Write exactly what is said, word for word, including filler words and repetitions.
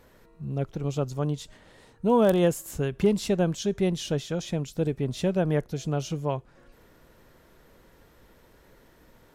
na który można dzwonić. Numer jest pięć siedem trzy, pięć sześć osiem, cztery pięć siedem. Jak ktoś na żywo